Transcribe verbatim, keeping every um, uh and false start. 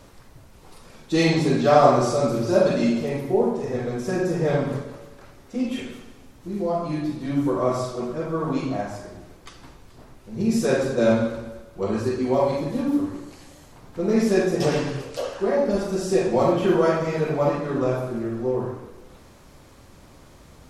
James and John, the sons of Zebedee, came forth to him and said to him, Teacher, we want you to do for us whatever we ask of you. And he said to them, What is it you want me to do for you? Then they said to him, Grant us to sit one at your right hand and one at your left in your glory.